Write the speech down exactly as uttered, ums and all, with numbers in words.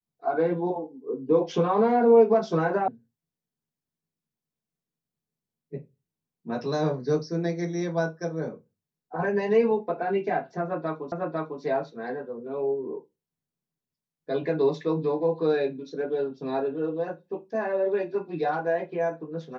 अरे वो जोक सुनाओ ना यार, वो एक बार सुनाया था। मतलब जोक सुनने के लिए बात कर रहे हो? अरे नहीं नहीं, वो पता नहीं क्या अच्छा सा था, कुछ सा था कुछ, यार सुनाया था तुमने वो। कल के दोस्त लोग जोकों को एक दूसरे पे सुना रहे थे, तो मैं चुप था यार, मेरे को एक तो याद आया कि यार तुमने सुना